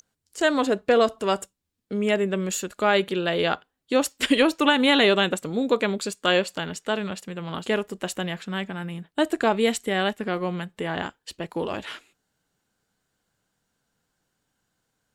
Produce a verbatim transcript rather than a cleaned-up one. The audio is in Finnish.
semmoiset pelottavat mietintämyssyt kaikille, ja jos, jos tulee mieleen jotain tästä mun kokemuksesta tai jostain näistä tarinoista, mitä me ollaan kerrottu tästä jakson aikana, niin laittakaa viestiä ja laittakaa kommenttia ja spekuloidaan.